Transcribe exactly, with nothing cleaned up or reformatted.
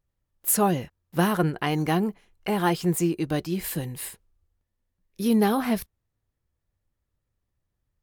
Zoll, Wareneingang erreichen Sie über die fünf. You now have